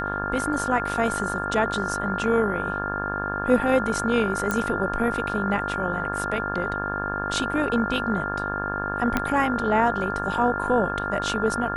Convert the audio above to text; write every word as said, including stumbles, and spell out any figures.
business-like faces of judges and jury, who heard this news as if it were perfectly natural and expected, she grew indignant and proclaimed loudly to the whole court that she was not